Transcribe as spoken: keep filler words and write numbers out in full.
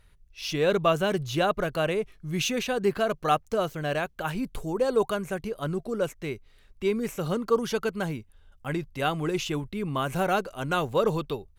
Share बाजार ज्या प्रकारे विशेषाधिकार प्राप्त असणाऱ्या काही थोड्या लोकांसाठी अनुकूल असते ते मी सहन करू शकत नाही आणि त्यामुळे शेवटी माझा राग अनावर होतो.